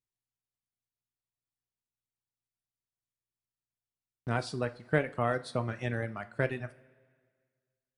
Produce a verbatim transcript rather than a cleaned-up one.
Now I select a credit card, so I'm going to enter in my credit information.